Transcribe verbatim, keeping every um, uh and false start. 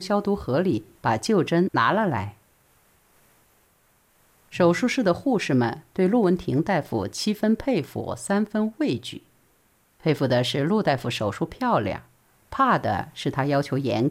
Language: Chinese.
消毒盒里把旧针拿了来。手术室的护士们对陆文婷大夫七分佩服，三分畏惧。佩服的是陆大夫手术漂亮，怕的是他要求严